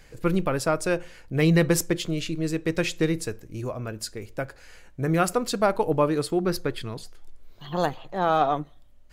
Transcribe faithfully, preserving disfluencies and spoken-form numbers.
V první padesátce nejnebezpečnějších měst je čtyřicet pět jihoamerických. Tak neměla jsi tam třeba jako obavy o svou bezpečnost? Hele, uh,